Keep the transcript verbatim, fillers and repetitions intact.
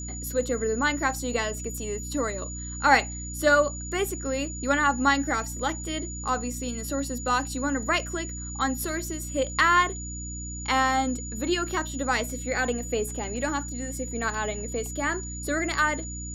switch over to Minecraft so you guys can see the tutorial. Alright, so basically, you want to have Minecraft selected, obviously in the sources box. You want to right click on sources, hit add, and video capture device if you're adding a face cam. You don't have to do this if you're not adding a face cam. So we're going to add